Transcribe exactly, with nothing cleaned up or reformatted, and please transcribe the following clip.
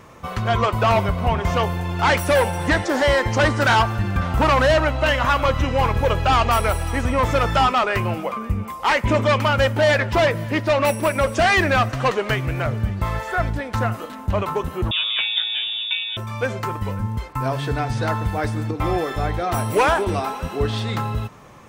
That little dog and pony show. I told him, get your hand, trace it out, put on everything how much you want to put a thousand dollars there. He said, you don't send a thousand dollars, it ain't gonna work. I took up money, they paid the trade. He told me don't put no chain in there because it make me nervous. seventeenth chapter of the book of Deuteronomy. Listen to the book. Thou shalt not sacrifice unto the Lord thy God what? a bullock or sheep